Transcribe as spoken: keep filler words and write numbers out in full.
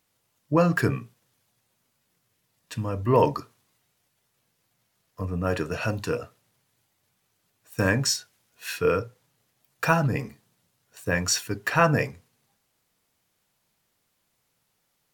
Welcome to my blog on the Night of the Hunter. Thanks for coming. Thanks for coming.